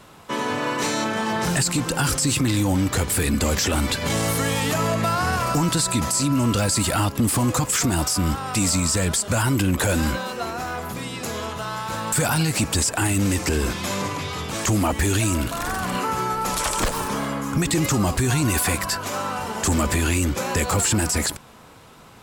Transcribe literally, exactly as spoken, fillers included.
Es gibt achtzig Millionen Köpfe in Deutschland. Und es gibt siebenunddreißig Arten von Kopfschmerzen, die Sie selbst behandeln können. Für alle gibt es ein Mittel: Tomapyrin. Mit dem Tomapyrin-Effekt. Tomapyrin, der Kopfschmerzexperte.